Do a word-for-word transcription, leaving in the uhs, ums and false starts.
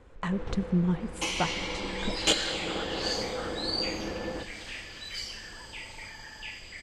Out of my sight.